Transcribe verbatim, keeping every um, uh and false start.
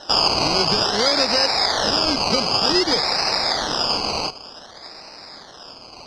Get rid of it. Complete it.